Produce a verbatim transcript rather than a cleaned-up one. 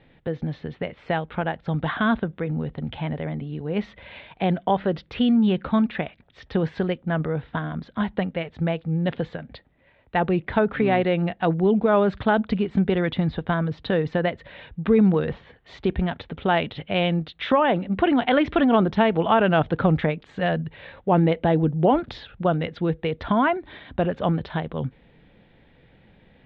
businesses that sell products on behalf of Brennworth in Canada and the U S and offered ten-year contracts to a select number of farms. I think that's magnificent. They'll be co-creating mm. a wool growers club to get some better returns for farmers too. So that's Brennworth stepping up to the plate and trying, and putting at least putting it on the table. I don't know if the contract's uh, one that they would want, one that's worth their time, but it's on the table.